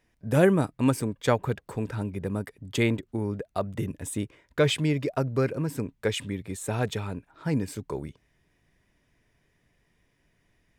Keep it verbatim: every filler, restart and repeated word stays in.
ꯙꯔꯃ ꯑꯃꯁꯨꯡ ꯆꯥꯎꯈꯠ ꯈꯣꯡꯊꯥꯡꯒꯤꯗꯃꯛ ꯖꯩꯟ ꯎꯜ ꯑꯕꯗꯤꯟ ꯑꯁꯤ ꯀꯁꯃꯤꯔꯒꯤ ꯑꯛꯕꯔ ꯑꯃꯁꯨꯡ ꯀꯁꯃꯤꯔꯒꯤ ꯁꯥꯍ ꯖꯥꯍꯥꯟ ꯍꯥꯏꯅꯁꯨ ꯀꯧꯏ꯫